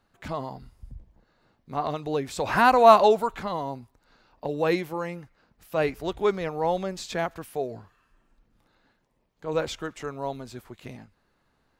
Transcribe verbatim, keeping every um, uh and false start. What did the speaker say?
Come. My unbelief. So how do I overcome a wavering faith? Look with me in Romans chapter four. Go to that scripture in Romans if we can.